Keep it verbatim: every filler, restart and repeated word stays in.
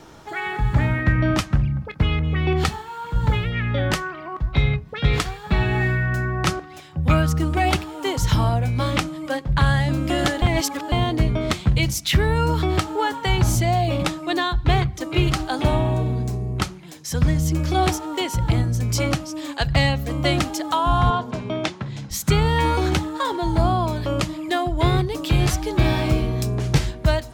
Words can break this heart of mine, but I'm good at explaining. It's true what they say, we're not meant to be alone. So listen close, this ends in tears of everything to offer. Still, I'm alone, no one to kiss goodnight.